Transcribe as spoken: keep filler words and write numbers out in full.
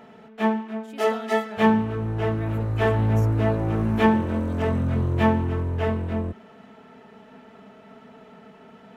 She's gone from graphic design school.